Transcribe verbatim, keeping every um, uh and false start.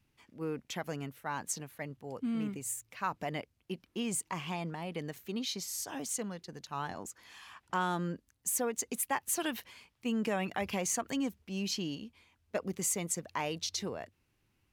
We were travelling in France and a friend bought mm. me this cup, and it, it is a handmade, and the finish is so similar to the tiles. Um, so it's it's that sort of thing going, okay, something of beauty but with a sense of age to it.